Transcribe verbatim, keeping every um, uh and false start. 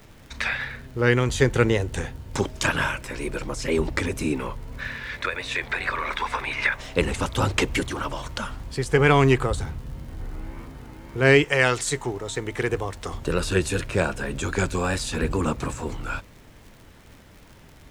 Lei non c'entra niente. Puttanate, Lieberman, sei un cretino. Tu hai messo in pericolo la tua famiglia e l'hai fatto anche più di una volta. Sistemerò ogni cosa. Lei è al sicuro se mi crede morto. Te la sei cercata, hai giocato a essere gola profonda.